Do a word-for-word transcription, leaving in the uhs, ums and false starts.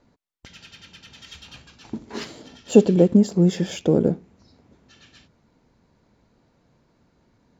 что ты блядь не слышишь что ли